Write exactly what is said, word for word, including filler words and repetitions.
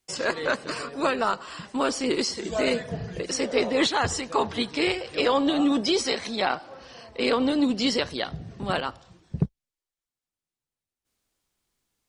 Voilà, moi c'était déjà assez compliqué et on ne nous disait rien. Et on ne nous disait rien. Voilà.